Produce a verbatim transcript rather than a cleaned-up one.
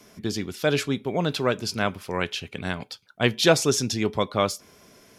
busy with Fetish Week, but wanted to write this now before I chicken out. I've just listened to your podcast,